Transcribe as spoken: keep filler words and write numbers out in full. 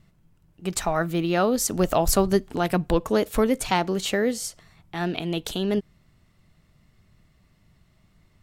guitar videos with also the like a booklet for the tablatures, um, and they came in